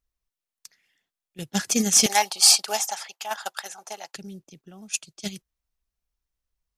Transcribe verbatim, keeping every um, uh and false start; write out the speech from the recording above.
Le Parti national du Sud-Ouest africain représentait la communauté blanche du territoire.